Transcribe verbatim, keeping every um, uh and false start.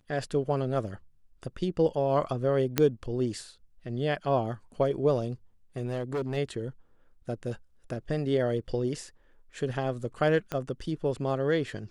as to one another. The people are a very good police, and yet are quite willing, in their good nature, that the stipendiary police should have the credit of the people's moderation,